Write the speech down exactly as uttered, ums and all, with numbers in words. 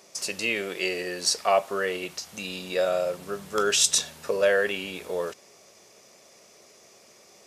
to do is operate the uh, reversed polarity or